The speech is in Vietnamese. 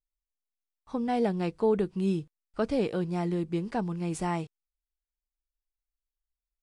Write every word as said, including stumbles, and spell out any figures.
Hôm nay là ngày cô được nghỉ, có thể ở nhà lười biếng cả một ngày dài.